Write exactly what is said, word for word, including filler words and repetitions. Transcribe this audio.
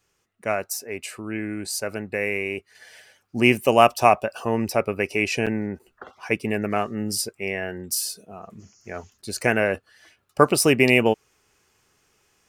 got a true seven day leave the laptop at home type of vacation, hiking in the mountains, and um, you know, just kind of purposely being able